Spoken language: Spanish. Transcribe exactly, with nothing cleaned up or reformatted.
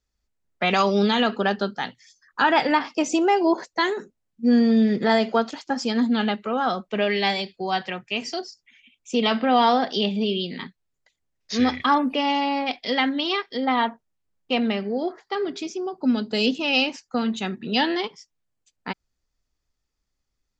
pero una locura total. Ahora, las que sí me gustan, mm, la de cuatro estaciones no la he probado, pero la de cuatro quesos sí la he probado y es divina. No, Sí. aunque la mía, la que me gusta muchísimo, como te dije, es con champiñones.